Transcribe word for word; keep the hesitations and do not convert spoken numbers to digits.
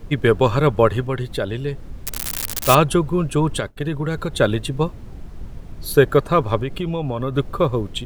ଇ ବ୍ୟବହାର ବଢ଼ି ବଢ଼ି ଚାଲିଲେ ତା ଯୋଗୁଁ ଯୋଉ ଚାକିରି ଗୁଡ଼ାକ ଚାଲିଯିବ, ସେ କଥା ଭାବିକି ମୋ ମନ ଦୁଃଖ ହଉଚି।